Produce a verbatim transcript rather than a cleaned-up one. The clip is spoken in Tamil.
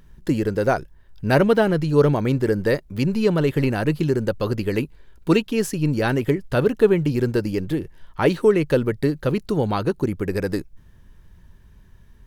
இருந்ததால் நர்மதா நதியோரம் அமைந்திருந்த விந்திய மலைகளின் அருகில் இருந்த பகுதிகளை புலிகேசியின் யானைகள் தவிர்க்க வேண்டியிருந்தது என்று ஐஹோளே கல்வெட்டு கவித்துவமாக குறிப்பிடுகிறது.